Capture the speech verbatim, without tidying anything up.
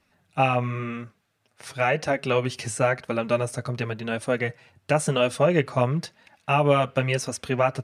am Freitag, glaube ich, gesagt, weil am Donnerstag kommt ja mal die neue Folge, dass eine neue Folge kommt, aber bei mir ist was privat